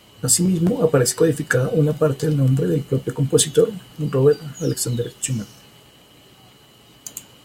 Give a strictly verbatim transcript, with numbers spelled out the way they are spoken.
Asimismo, aparece codificada una parte del nombre del propio compositor, Robert Alexander Schumann.